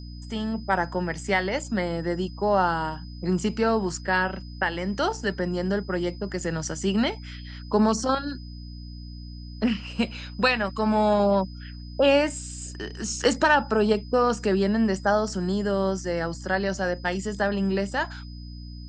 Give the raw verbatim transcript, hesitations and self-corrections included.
casting para comerciales, me dedico a, en principio, buscar talentos dependiendo del proyecto que se nos asigne. Como son, bueno, como es, es es para proyectos que vienen de Estados Unidos, de Australia, o sea, de países de habla inglesa,